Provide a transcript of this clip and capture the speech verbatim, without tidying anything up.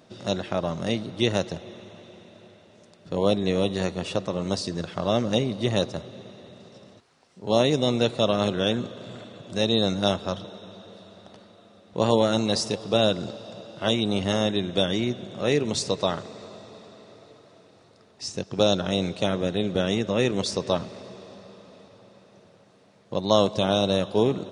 الحرام أي جهته، فول وجهك شطر المسجد الحرام أي جهته. وأيضا ذكر أهل العلم دليلا آخر، وهو أن استقبال عينها للبعيد غير مستطاع، استقبال عين الكعبة للبعيد غير مستطاع، والله تعالى يقول